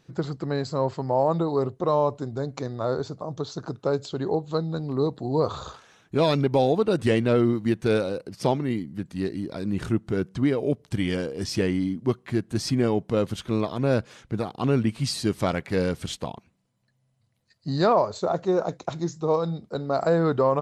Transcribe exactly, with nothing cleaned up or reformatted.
Dit is wat mense nou vir maande oor praat en dink, en nou is dit amper sulke tyd, so die opwinding loop hoog. Ja, en behalwe dat jy nou, weet, uh, saam in die, weet jy, in die groep uh, twee optree, is jy ook te sien op uh, verskillende ander, met ander liedjies sover ek uh, verstaan. Ja, so ek, ek, ek is daar in, in my eie hoedanigheid